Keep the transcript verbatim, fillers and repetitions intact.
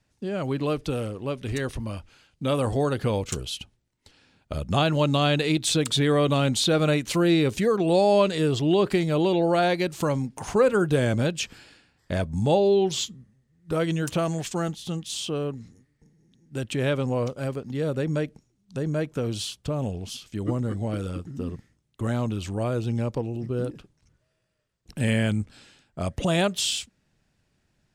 Yeah, we'd love to love to hear from a, another horticulturist. Uh, nine one nine, eight six zero, nine seven eight three. If your lawn is looking a little ragged from critter damage, have moles dug in your tunnels, for instance, uh, that you haven't, haven't, yeah, they make they make those tunnels, if you're wondering why the, the ground is rising up a little bit. And uh, plants